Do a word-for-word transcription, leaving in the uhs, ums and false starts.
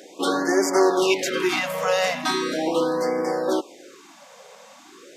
There's no need to be afraid.